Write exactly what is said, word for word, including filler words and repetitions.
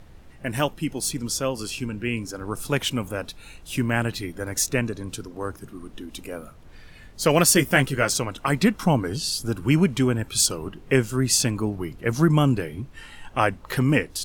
and help people see themselves as human beings and a reflection of that humanity then extended into the work that we would do together. So I want to say thank you guys so much. I did promise that we would do an episode every single week. Every Monday, I'd commit